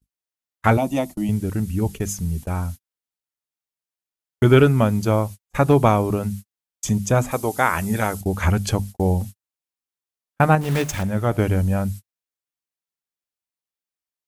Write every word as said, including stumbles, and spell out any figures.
갈라디아 교인들을 미혹했습니다. 그들은 먼저 사도 바울은 진짜 사도가 아니라고 가르쳤고 하나님의 자녀가 되려면